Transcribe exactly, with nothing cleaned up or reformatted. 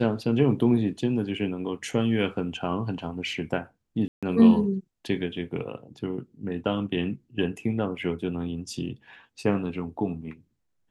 像像这种东西，真的就是能够穿越很长很长的时代，一直能够嗯这个这个，就是每当别人人听到的时候，就能引起相应的这种共鸣。